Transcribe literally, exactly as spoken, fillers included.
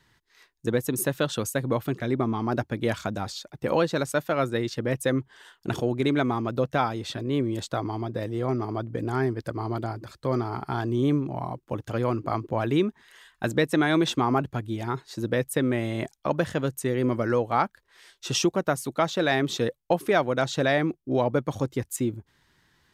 זה בעצם ספר שעוסק באופן כללי במעמד הפגי החדש. התיאוריה של הספר הזה היא שבעצם אנחנו רגילים למעמדות הישנים, יש את המעמד העליון, מעמד ביניים, ואת המעמד התחתון, העניים או הפרולטריון, פעם פועלים. אז בעצם היום יש מעמד פגיעה, שזה בעצם אה, הרבה חבר'ה צעירים, אבל לא רק, ששוק התעסוקה שלהם, שאופי העבודה שלהם הוא הרבה פחות יציב.